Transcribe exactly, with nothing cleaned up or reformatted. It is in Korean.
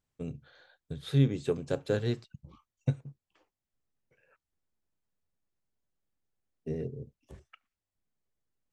수입이 좀 짭짤했죠. 예.